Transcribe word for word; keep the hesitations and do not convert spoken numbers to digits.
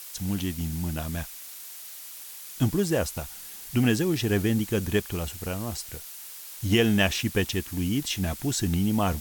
smulge din mâna mea. În plus de asta, Dumnezeu își revendică dreptul asupra noastră. El ne-a și pecetluit și ne-a pus în inimă